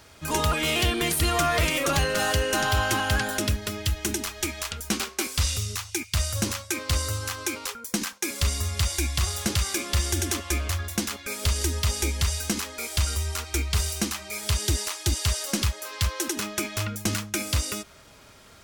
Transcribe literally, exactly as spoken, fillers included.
Kuimisi waibalala